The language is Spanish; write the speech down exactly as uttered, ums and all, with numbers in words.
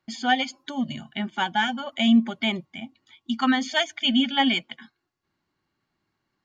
Regresó al estudio, enfadado e impotente, y comenzó a escribir la letra.